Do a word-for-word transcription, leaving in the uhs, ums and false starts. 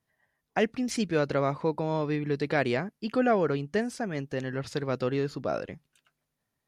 Al principio trabajó como bibliotecaria y colaboró intensamente en el observatorio de su padre.